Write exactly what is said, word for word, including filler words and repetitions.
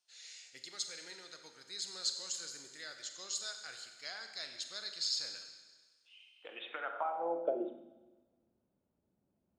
Εκεί μας περιμένει ο ανταποκριτής μας Κώστας Δημητριάδης. Κώστα, αρχικά καλησπέρα και σε σένα. Καλησπέρα Πάνο, καλησπέρα.